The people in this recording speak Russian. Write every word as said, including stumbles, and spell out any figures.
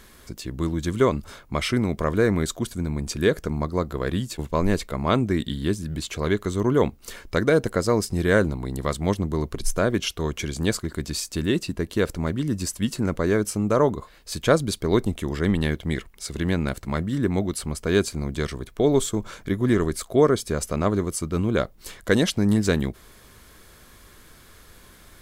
Кстати, был удивлен. Машина, управляемая искусственным интеллектом, могла говорить, выполнять команды и ездить без человека за рулем. Тогда это казалось нереальным, и невозможно было представить, что через несколько десятилетий такие автомобили действительно появятся на дорогах. Сейчас беспилотники уже меняют мир. Современные автомобили могут самостоятельно удерживать полосу, регулировать скорость и останавливаться до нуля. Конечно, нельзя не